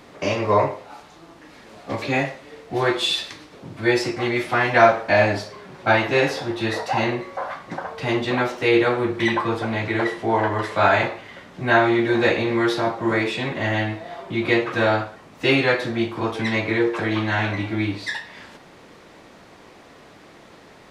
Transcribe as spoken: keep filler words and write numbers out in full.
angle, okay, which basically we find out as by this, which is tan tangent of theta would be equal to negative four over five. Now you do the inverse operation and you get the theta to be equal to negative thirty-nine degrees.